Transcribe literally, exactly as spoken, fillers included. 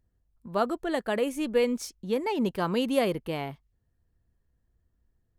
வகுப்புல கடைசி பெஞ்ச் என்ன இன்னிக்கு அமைதியா இருக்கே?